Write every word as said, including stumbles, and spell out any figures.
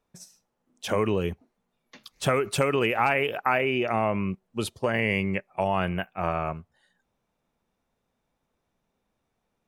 Totally. To- totally. I I um was playing on um